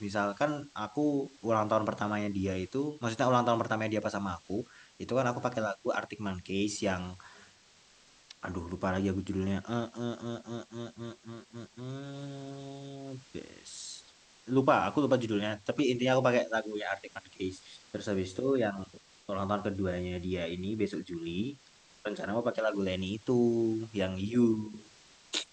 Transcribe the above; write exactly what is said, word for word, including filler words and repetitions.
misalkan aku ulang tahun pertamanya dia itu, maksudnya ulang tahun pertamanya dia pas sama aku, itu kan aku pakai lagu Arctic Monkeys yang aduh lupa lagi aku judulnya. Eh, eh, eh, eh, eh, eh, eh, eh, eh, best. Lupa, aku lupa judulnya. Tapi intinya aku pakai lagu ya Arctic Monkeys. Terus habis itu yang ulang tahun keduanya dia ini besok Juli, rencana mau pakai lagu Lenny itu, yang You.